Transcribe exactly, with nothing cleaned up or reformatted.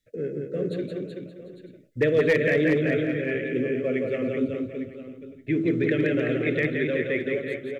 uh, council. There was a time when, uh, you know, for example, you could become an architect without economics.